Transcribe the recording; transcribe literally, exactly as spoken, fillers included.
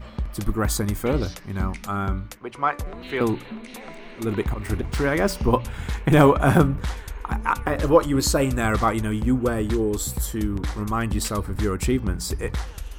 to progress any further, you know, um, which might feel a little bit contradictory, I guess, but, you know, um, I, I, what you were saying there about, you know, you wear yours to remind yourself of your achievements, it,